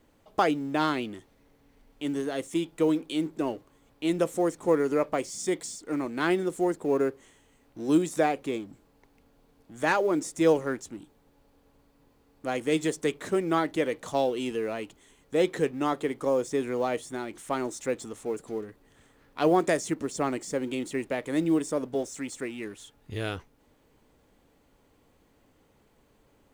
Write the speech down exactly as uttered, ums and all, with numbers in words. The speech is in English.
by nine. In the I think going in no in the fourth quarter they're up by six or no nine in the fourth quarter. Lose that game. That one still hurts me. Like they just they could not get a call either. Like they could not get a call to save their lives in that like final stretch of the fourth quarter. I want that supersonic seven game series back, and then you would have saw the Bulls three straight years. Yeah.